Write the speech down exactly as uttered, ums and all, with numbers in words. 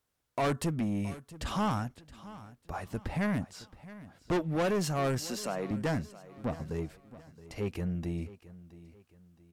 are to be taught by the parents. But what has our society done? Well, they've taken the